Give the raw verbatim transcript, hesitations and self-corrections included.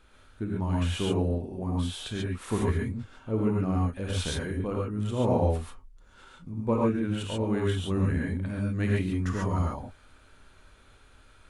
Could my soul once take footing, I would not essay, but resolve. But it is always learning and making trial.